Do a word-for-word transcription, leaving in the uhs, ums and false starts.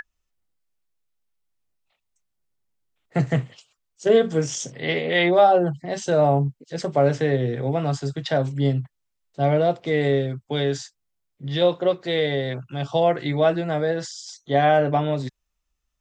Sí, pues eh, igual, eso, eso parece, o bueno, se escucha bien. La verdad que, pues, yo creo que mejor, igual de una vez, ya vamos.